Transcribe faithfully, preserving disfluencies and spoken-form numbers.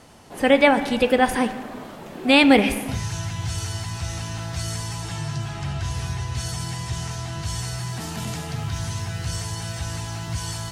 それでは聴いてください。ネームレス。